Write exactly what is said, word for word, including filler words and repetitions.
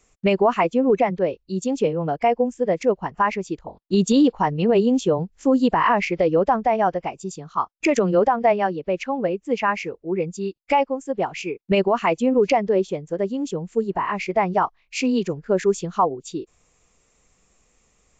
美国海军陆战队已经选用了该公司的这款发射系统，以及一款名为英雄负一百二十的游荡弹药的改机型号。这种游荡弹药也被称为自杀式无人机。该公司表示，美国海军陆战队选择的英雄负一百二十弹药是一种特殊型号武器。